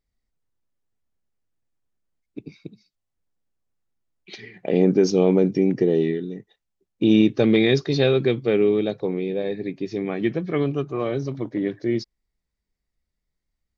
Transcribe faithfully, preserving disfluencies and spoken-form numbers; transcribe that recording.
Hay gente sumamente increíble. Y también he escuchado que en Perú la comida es riquísima. Yo te pregunto todo esto porque yo estoy